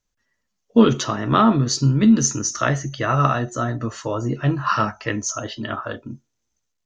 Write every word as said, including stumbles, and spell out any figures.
Oldtimer müssen mindestens dreißig Jahre alt sein, bevor sie ein H-Kennzeichen erhalten.